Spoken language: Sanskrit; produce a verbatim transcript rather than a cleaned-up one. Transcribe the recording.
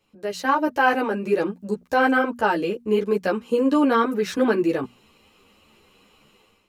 दशावतारमन्दिरं गुप्तानां काले निर्मितं हिन्दूनां विष्णुमन्दिरम्।